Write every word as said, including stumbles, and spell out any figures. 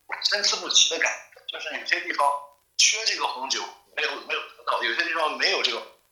参差不齐的感觉，就是有些地方缺这个红酒，没有没有得到；有些地方没有这个，